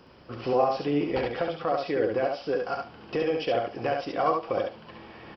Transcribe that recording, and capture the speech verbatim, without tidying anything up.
velocity, and it comes across here. That's the uh, dead end shaft, and that's the output.